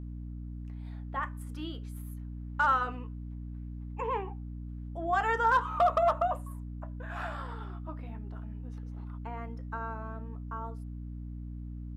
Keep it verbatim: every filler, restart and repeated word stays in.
That's Dees. Um, what are those? Okay, I'm done. This is enough. And, um, I'll...